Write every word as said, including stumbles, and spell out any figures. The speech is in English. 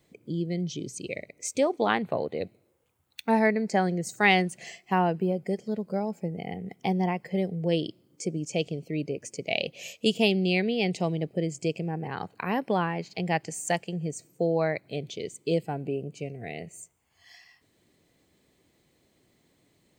even juicier. Still blindfolded, I heard him telling his friends how I'd be a good little girl for them and that I couldn't wait to be taking three dicks today. He came near me and told me to put his dick in my mouth. I obliged and got to sucking his four inches, if I'm being generous.